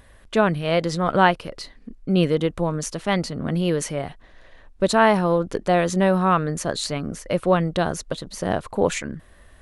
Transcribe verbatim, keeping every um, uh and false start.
John here does not like it, neither did poor Mister Fenton when he was here, but I hold that there is no harm in such things if one does but observe caution.